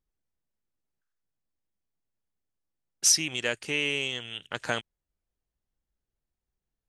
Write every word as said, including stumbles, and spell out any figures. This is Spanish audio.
Sí, mira que mm, acá